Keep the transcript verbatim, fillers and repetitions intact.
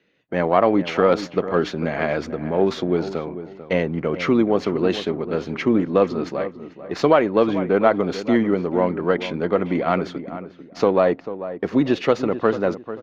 Man, why don't we trust the person that has the most wisdom and, you know, truly wants a relationship with us and truly loves us? Like, if somebody loves you, they're not going to steer you in the wrong direction. They're going to be honest with you. So, like, if we just trust in a person that's